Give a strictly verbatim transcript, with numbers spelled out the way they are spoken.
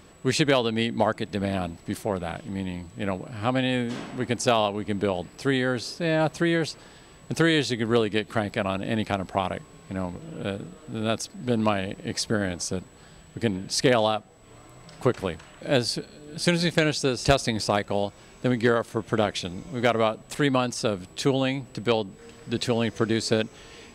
We should be able to meet market demand before that, meaning, you know, how many we can sell, we can build. Three years, yeah, three years. In three years, you could really get cranking on any kind of product. You know, uh, that's been my experience, that we can scale up quickly. As, as soon as we finish this testing cycle, then we gear up for production. We've got about three months of tooling to build the tooling, produce it,